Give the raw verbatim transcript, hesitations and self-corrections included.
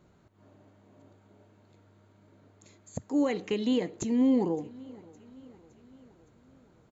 сколько лет тимуру